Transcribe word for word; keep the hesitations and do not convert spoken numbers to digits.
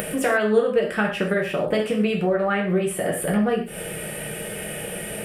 things are a little bit controversial. They can be borderline racist. And I'm like,